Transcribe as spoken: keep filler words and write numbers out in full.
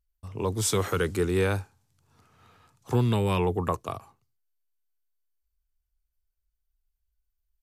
lagu soo xorogeliyaa runna waa lagu dhaqaa